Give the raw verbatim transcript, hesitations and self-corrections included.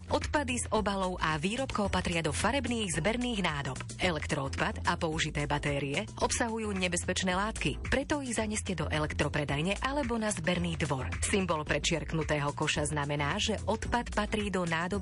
Odpady z obalov a výrobkov patria do farebných zberných nádob. Elektroodpad a použité batérie obsahujú nebezpečné látky, preto ich zaneste do elektropredajne alebo na zberný dvor. Symbol prečiarknutého koša znamená, že odpad patrí do nádoby